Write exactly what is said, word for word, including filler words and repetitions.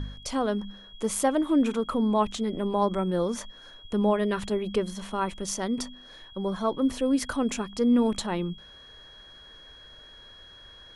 Tell him the seven hundred will come marching into Marlborough Mills the morning after he gives the five percent, and will help him through his contract in no time.